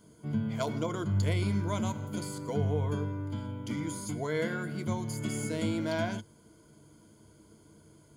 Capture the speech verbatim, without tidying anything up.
Help Notre Dame run up the score. Do you swear he votes the same as